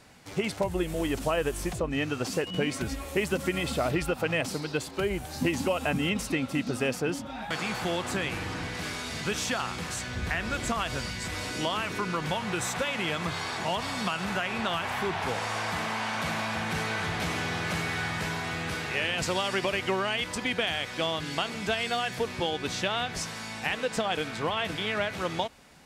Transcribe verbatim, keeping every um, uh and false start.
He's probably more your player that sits on the end of the set pieces. He's the finisher, he's the finesse, and with the speed he's got and the instinct he possesses. twenty fourteen, the Sharks and the Titans, live from Raymonda Stadium on Monday Night Football. Yes, hello everybody, great to be back on Monday Night Football. The Sharks and the Titans right here at Raymonda.